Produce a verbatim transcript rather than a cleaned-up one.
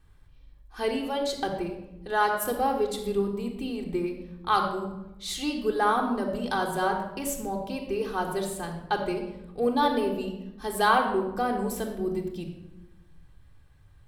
ਹਰਿਵੰਸ਼ ਅਤੇ ਰਾਜ ਸਭਾ ਵਿੱਚ ਵਿਰੋਧੀ ਧਿਰ ਦੇ ਆਗੂ ਸ਼੍ਰੀ ਗੁਲਾਮ ਨਬੀ ਆਜ਼ਾਦ ਇਸ ਮੌਕੇ ਤੇ ਹਾਜ਼ਰ ਸਨ ਅਤੇ ਉਨ੍ਹਾਂ ਨੇ ਵੀਹ ਹਜ਼ਾਰ ਲੋਕਾਂ ਨੂੰ ਸੰਬੋਧਿਤ ਕੀਤਾ।